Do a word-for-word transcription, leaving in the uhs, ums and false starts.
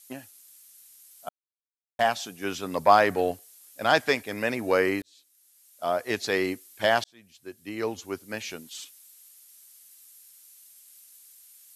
Yeah. Passages in the Bible, and I think in many ways uh, it's a passage that deals with missions.